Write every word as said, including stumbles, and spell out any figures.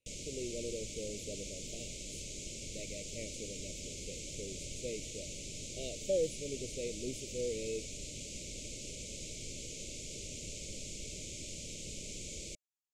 Actually, one of those shows that was on Fox that got canceled on Netflix, that shows Stage Show. Uh, first, let me just say, Lucifer is...